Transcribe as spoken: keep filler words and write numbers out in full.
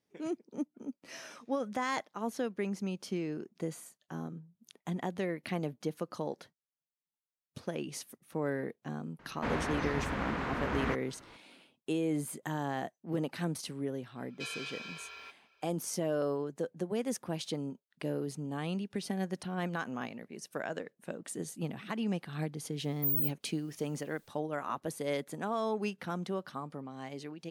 Well, that also brings me to this, um, another kind of difficult place for, for um, college leaders, for nonprofit leaders, is uh, when it comes to really hard decisions. And so the the way this question goes ninety percent of the time, not in my interviews, for other folks, is, you know, how do you make a hard decision? You have two things that are polar opposites, and oh, we come to a compromise, or we take